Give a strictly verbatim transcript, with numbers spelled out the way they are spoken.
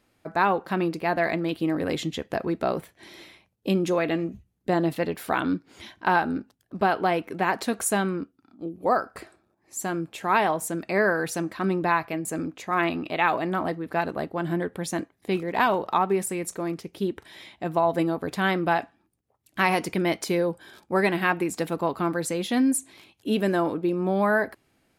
about coming together and making a relationship that we both enjoyed and benefited from. Um, but like that took some work, some trial, some error, some coming back and some trying it out. And not like we've got it like one hundred percent figured out. Obviously it's going to keep evolving over time, but I had to commit to, we're going to have these difficult conversations, even though it would be more